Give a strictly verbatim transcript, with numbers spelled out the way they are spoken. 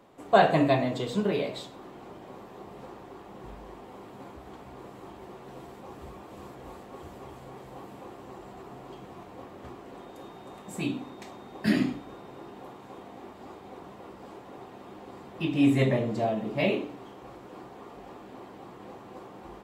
work and condensation reaction. See, it is a benzaldehyde.